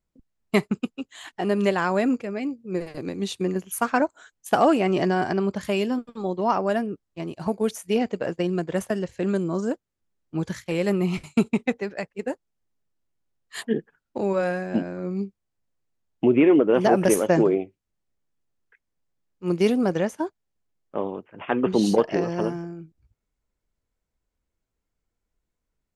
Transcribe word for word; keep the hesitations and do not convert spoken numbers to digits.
يعني انا من العوام كمان، م- م- مش من الصحراء. بس اه يعني انا انا متخيله الموضوع اولا، يعني هوجورتس دي هتبقى زي المدرسه اللي في فيلم الناظر، متخيله ان هي هتبقى كده. م- و مدير المدرسة لا ممكن يبقى بس اسمه ايه؟ مدير المدرسه اه الحاج مش صنباطي مثلا. آه